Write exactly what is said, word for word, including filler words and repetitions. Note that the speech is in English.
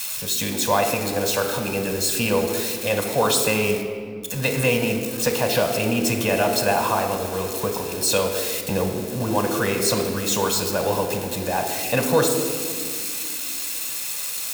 There's students who I think is going to start coming into this field, and of course they, they they need to catch up. They need to get up to that high level really quickly. And so, you know, we want to create some of the resources that will help people do that. And of course,